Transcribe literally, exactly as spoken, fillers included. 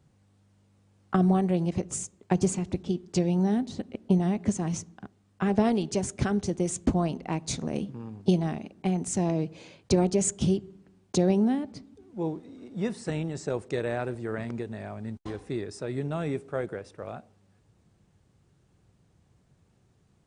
I'm wondering if it's, I just have to keep doing that, you know, because I, I've only just come to this point, actually, mm. you know, and so do I just keep doing that? Well, you've seen yourself get out of your anger now and into your fear, so you know you've progressed, right?